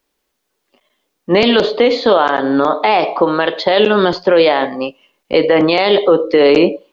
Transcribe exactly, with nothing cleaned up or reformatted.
Nello stesso anno è con Marcello Mastroianni e Daniel Auteuil